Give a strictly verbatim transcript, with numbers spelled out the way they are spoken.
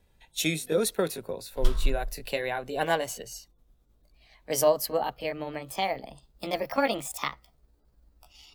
Choose those protocols for which you like to carry out the analysis. Results will appear momentarily in the Recordings tab.